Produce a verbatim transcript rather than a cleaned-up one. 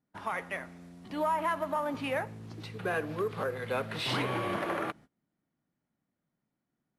Partner. Do I have a volunteer? Too bad we're partnered up, because she...